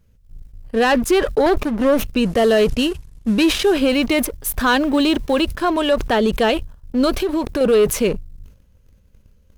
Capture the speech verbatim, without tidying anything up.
রাজ্যের okay Grove বিদ্যালয়টি বিশ্ব হেরিটেজ স্থানগুলির পরীক্ষামূলক তালিকায় নথিভুক্ত রয়েছে।